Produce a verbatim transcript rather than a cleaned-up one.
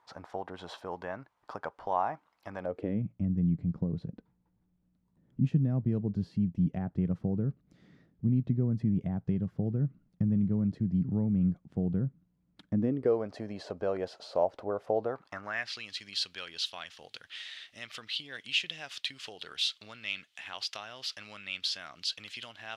and folders is filled in. Click Apply, and then OK, and then you can close it. You should now be able to see the app data folder. We need to go into the app data folder, and then go into the roaming folder, and then go into the Sibelius software folder, and lastly into the Sibelius five folder. And from here, you should have two folders, one named House Styles and one named Sounds. And if you don't have